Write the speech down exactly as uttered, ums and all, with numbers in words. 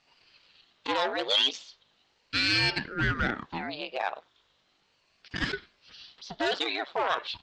Did I release? And remove. There you go. So those are your four options.